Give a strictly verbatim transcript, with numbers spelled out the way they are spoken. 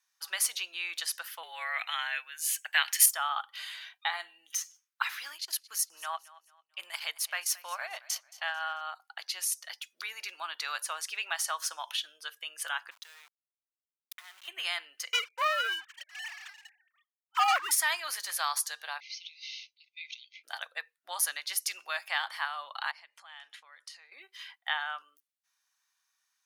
I was messaging you just before I was about to start, and I really just was not in the headspace for it. Uh, I just I really didn't want to do it, so I was giving myself some options of things that I could do. And in the end, it, I was saying it was a disaster, but I've sort of moved on from that. It wasn't. It just didn't work out how I had planned for it to. Um,